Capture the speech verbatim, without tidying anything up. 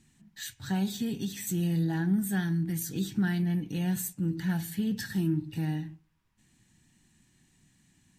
Spreche ich sehr langsam, bis ich meinen ersten Kaffee trinke.